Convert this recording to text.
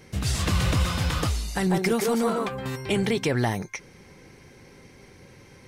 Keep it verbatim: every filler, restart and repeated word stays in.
Al micrófono, Enrique Blanc.